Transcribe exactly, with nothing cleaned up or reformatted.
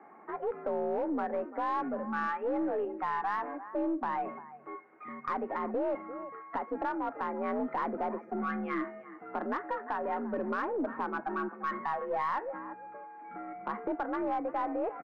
Setelah itu mereka bermain lingkaran simpai. Adik-adik, Kak Citra mau tanya nih ke adik-adik semuanya, pernahkah kalian bermain bersama teman-teman kalian? Pasti pernah ya adik-adik?